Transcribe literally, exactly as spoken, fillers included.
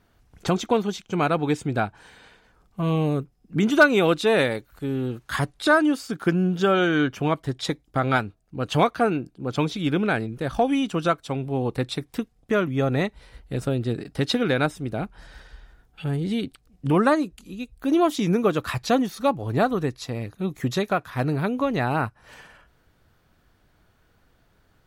정치권 소식 좀 알아보겠습니다. 어, 민주당이 어제 그 가짜뉴스 근절 종합 대책 방안, 뭐 정확한 뭐 정식 이름은 아닌데 허위 조작 정보 대책 특별위원회에서 이제 대책을 내놨습니다. 어, 이제 논란이 이게 끊임없이 있는 거죠. 가짜뉴스가 뭐냐 도대체. 그 규제가 가능한 거냐.